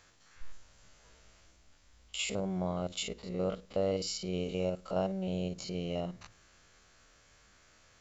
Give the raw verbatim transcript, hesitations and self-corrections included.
чума четвертая серия комедия